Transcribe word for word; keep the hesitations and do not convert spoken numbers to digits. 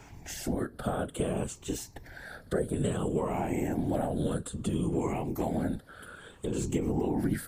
short podcast, just breaking down where I am, what I want to do, where I'm going, and just give a little refresh.